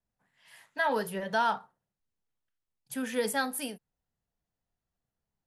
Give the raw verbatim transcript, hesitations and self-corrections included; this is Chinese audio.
那我觉得就是像自己。